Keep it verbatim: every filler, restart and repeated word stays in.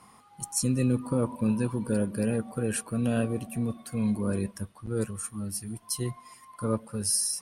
Ikindi ni uko hakunze kugaragara ikoreshwa nabi ry'umutungo wa Leta kubera ubushobozi buke bw'abakozi.